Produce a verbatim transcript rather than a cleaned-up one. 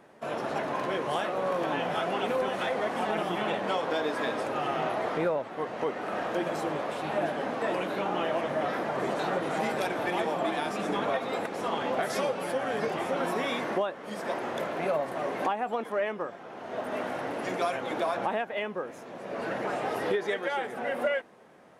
Wait, what? Uh, I want to film. I recommend you get. No, that is his. Yo. Thank you so much. I want to film my autograph. He got a video of me asking him about it. Actually, so, so does he. What? He's got. Yo. I have one for Amber. You got it. You got it. I have Amber's. Here's the Amber.